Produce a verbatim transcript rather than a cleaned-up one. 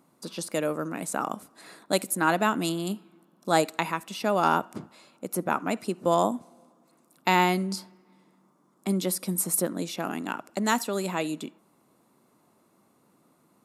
to just get over myself. Like, it's not about me. Like, I have to show up. It's about my people and and just consistently showing up. And that's really how you do